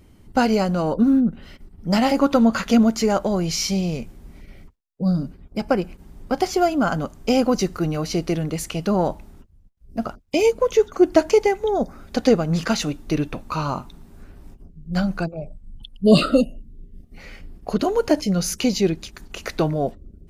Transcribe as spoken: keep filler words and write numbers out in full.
ぱりあの、うん、習い事も掛け持ちが多いし、うん、やっぱり私は今あの英語塾に教えてるんですけど、なんか英語塾だけでも、例えばに箇所行ってるとか、なんかね、もう子供たちのスケジュール聞く聞くともう